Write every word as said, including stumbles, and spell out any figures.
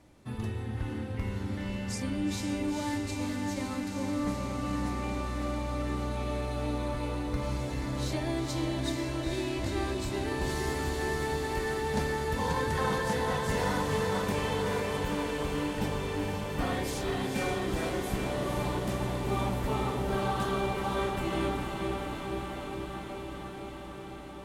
心事完全交托，甚至出你掌权。我靠着加给我凡事都能做，我奉告我的